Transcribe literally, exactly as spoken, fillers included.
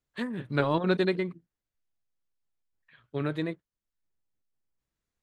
No, uno tiene que uno tiene